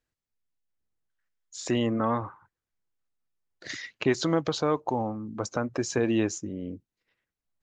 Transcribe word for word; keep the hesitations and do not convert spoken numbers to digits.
Sí, no, que esto me ha pasado con bastantes series y